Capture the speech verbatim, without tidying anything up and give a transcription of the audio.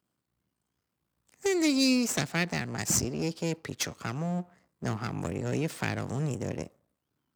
زندگی سفر در مسیریه که پیچ و خم و ناهمواری‌های فراوانی داره.